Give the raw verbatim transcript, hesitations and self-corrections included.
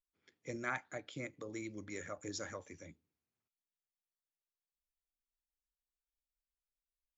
And that I can't believe would be a is a healthy thing.